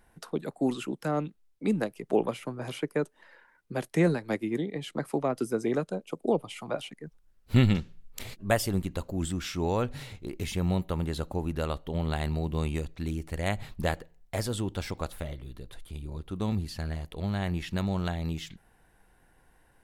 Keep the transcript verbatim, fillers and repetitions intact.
hogy a kurzus után mindenképp olvasson verseket, mert tényleg megéri, és meg fog változni az élete, csak olvasson verseket. Beszélünk itt a kurzusról, és én mondtam, hogy ez a Covid alatt online módon jött létre, de hát ez azóta sokat fejlődött, hogy én jól tudom, hiszen lehet online is, nem online is.